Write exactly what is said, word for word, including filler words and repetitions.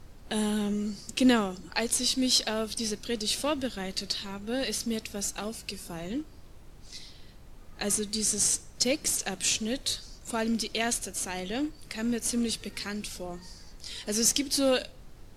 Ähm, genau, als ich mich auf diese Predigt vorbereitet habe, ist mir etwas aufgefallen. Also dieses Textabschnitt, vor allem die erste Zeile, kam mir ziemlich bekannt vor. Also es gibt so